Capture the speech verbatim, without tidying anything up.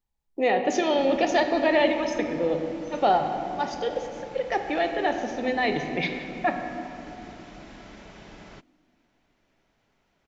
ね、私も昔憧れありましたけど、やっぱ、まあ、人に勧めるかって言われたら勧めないですね。